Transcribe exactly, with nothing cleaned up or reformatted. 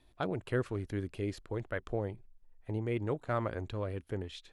I went carefully through the case point by point, and he made no comment until I had finished.